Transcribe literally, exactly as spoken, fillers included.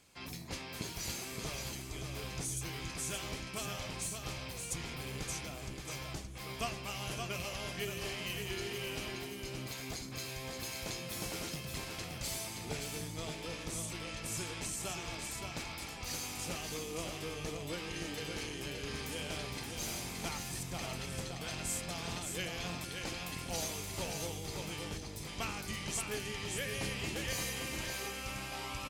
All for my